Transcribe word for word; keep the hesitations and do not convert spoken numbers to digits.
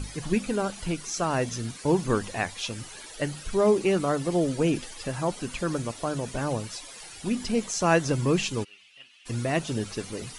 If we cannot take sides in overt action, and throw in our little weight to help determine the final balance, we take sides emotionally and imaginatively.